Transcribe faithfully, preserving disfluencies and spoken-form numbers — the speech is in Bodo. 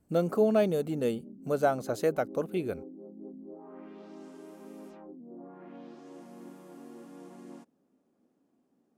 नोंखौ नायनो दिनै मोजां सासे डाक्टर फैगोन।